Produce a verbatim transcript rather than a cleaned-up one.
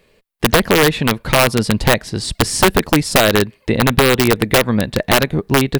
The Declaration of Causes in Texas specifically cited the inability of the government to adequately de-